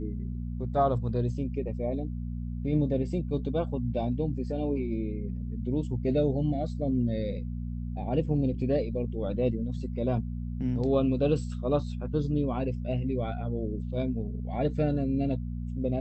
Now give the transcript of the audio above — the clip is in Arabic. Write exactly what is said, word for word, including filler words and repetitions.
كنت اعرف مدرسين كده فعلا. في مدرسين كنت باخد عندهم في ثانوي دروس وكده، وهم اصلا آه، عارفهم من ابتدائي برضو واعدادي ونفس الكلام. مم. هو المدرس خلاص حفظني وعارف اهلي وع- وفاهم وعارف انا ان انا بني